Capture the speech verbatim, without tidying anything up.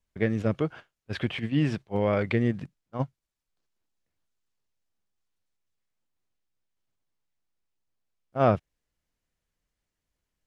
Organise un peu. Parce que tu vises pour euh, gagner des... Non? Ah,